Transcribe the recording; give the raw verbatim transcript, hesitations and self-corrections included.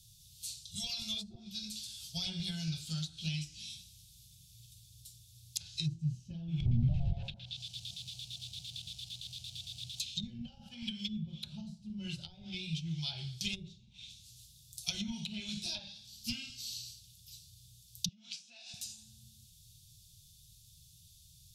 You want to know something? Why I'm here in the first place is to sell you more. You're nothing to me but customers. I made you my bitch. Are you okay with that? Hmm?